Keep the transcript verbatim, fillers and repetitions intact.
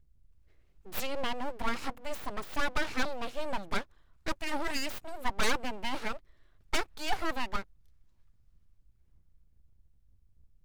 ਜੇ ਮੈਨੂੰ ਗ੍ਰਾਹਕ ਦੀ ਸਮੱਸਿਆ ਦਾ ਹੱਲ ਨਹੀਂ ਮਿਲਦਾ ਅਤੇ ਉਹ ਇਸ ਨੂੰ ਵਧਾ ਦਿੰਦੇ ਹਨ ਤਾਂ ਕੀ ਹੋਵੇਗਾ?